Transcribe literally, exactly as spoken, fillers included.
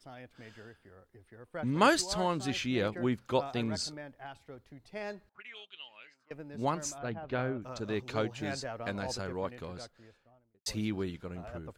Science major if you're if you're a freshman. Most times this year major, we've got uh, things Astro two ten. Pretty organised. Once term, they go uh, to their coaches and they say, right guys, it's here where you've got to improve. Uh,